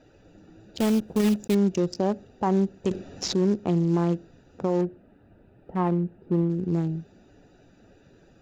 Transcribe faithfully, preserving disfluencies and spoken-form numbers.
Chen Kun-sing Joseph, Tan Teck-soon, and Michael Tan Kim-nei.